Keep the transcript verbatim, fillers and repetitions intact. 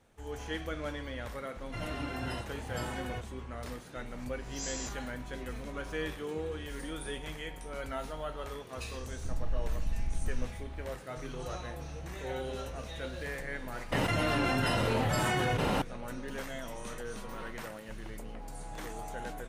वो शेक बनवाने में यहाँ पर आता हूँ, उसका ही सैलून मकसूद नाम है, उसका नंबर भी मैं नीचे मेंशन कर दूँगा। वैसे जो ये वीडियोस देखेंगे नाज़ाबाद वालों को ख़ासतौर पे इसका पता होगा कि मकसूद के पास काफ़ी लोग आते हैं। तो अब चलते हैं मार्केट, सामान भी लेना है और सुनारा की दवाइयाँ भी लेनी है, तो चलते